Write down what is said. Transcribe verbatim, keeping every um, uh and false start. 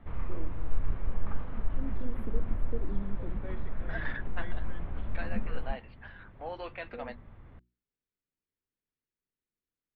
一回だけじゃないです。盲導犬とかめ